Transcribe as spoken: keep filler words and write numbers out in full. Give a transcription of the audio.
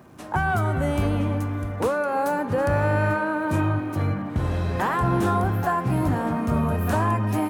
All things were done. I don't know if I can, I don't know if I can.